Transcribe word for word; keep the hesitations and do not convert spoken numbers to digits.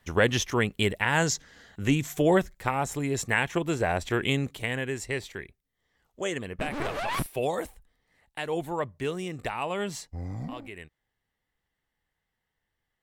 registering it as the fourth costliest natural disaster in Canada's history. Wait a minute, back it up. A fourth? At over a billion dollars? I'll get in.